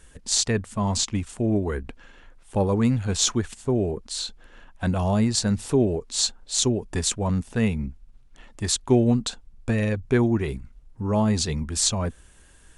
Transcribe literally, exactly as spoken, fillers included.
steadfastly forward, following her swift thoughts, and eyes and thoughts sought this one thing, this gaunt, bare building rising beside